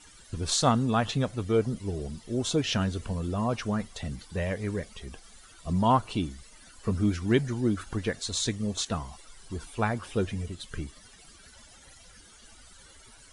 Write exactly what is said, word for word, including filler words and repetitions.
for the sun lighting up the verdant lawn also shines upon a large white tent there erected, a marquee from whose ribbed roof projects a signal staff, with flag floating at its peak.